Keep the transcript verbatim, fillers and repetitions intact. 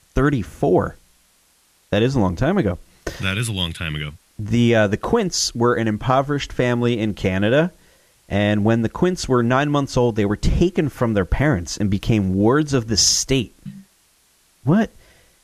thirty-four. That is a long time ago. That is a long time ago. The uh, the Quints were an impoverished family in Canada, and when the Quints were nine months old, they were taken from their parents and became wards of the state. What?